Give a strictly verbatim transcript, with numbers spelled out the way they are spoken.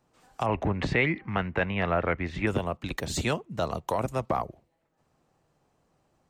El Consell mantenia la revisió de l'aplicació de l'acord de pau.